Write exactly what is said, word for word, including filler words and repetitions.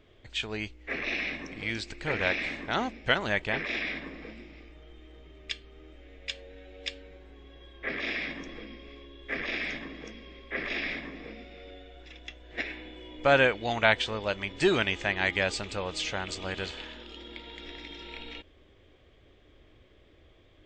actually use the codec. Oh, apparently I can. But it won't actually let me do anything, I guess, until it's translated.